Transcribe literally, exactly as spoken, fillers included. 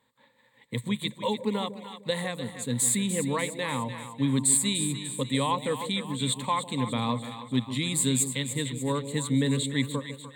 If we could open up the heavens and see him right now, we would see what the author of Hebrews is talking about with Jesus and his work, his ministry for